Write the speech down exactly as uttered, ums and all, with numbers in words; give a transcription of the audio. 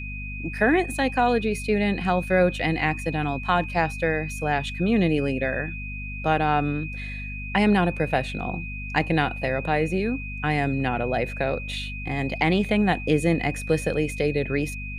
current psychology student, health roach, and accidental podcaster slash community leader. But um, I am not a professional. I cannot therapize you. I am not a life coach. And anything that isn't explicitly stated research